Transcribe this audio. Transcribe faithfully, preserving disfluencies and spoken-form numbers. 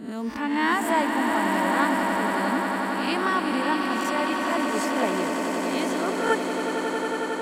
नोंथाङा जाय कम्पानियाव रां खाथायदों, बेयो माबोरै रांखान्थियारि खारिखौ सोलायो, बेयो जोबोद